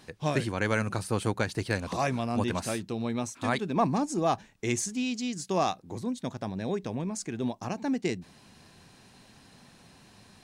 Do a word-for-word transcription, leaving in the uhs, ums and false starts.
はい、ぜひ我々の活動を紹介していきたいなと思ってます。はい、学んでいきたいと思います。ということで、はい、まあ、まずは エスディージーズ とはご存知の方もね多いと思いますけれども、改めて